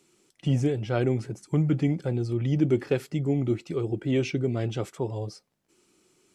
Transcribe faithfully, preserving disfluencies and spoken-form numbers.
Diese Entscheidung setzt unbedingt eine solide Bekräftigung durch die Europäische Gemeinschaft voraus.